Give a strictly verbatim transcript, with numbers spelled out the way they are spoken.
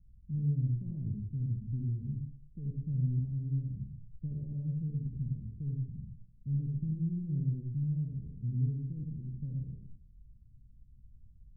No one thought of Fred's being third-party alone, though all heard the conversation, and the king and the nobles marveled and were greatly troubled.